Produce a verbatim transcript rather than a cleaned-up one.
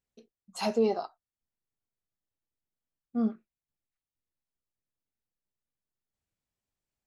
猜对了。嗯